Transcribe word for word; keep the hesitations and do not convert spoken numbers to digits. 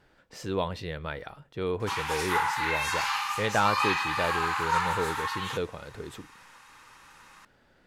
失望性的卖压，就会显得有点失望这样。因为大家最期待就是说能不能会有一个新车款的推出。